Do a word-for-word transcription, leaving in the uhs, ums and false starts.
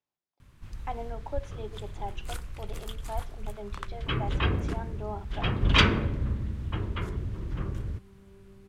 Eine nur kurzlebige Zeitschrift wurde ebenfalls unter dem Titel Classic Cian d'Or veröffentlicht.